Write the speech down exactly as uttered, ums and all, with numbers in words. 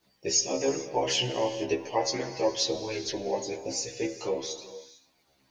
The southern portion of the department drops away towards the Pacific coast.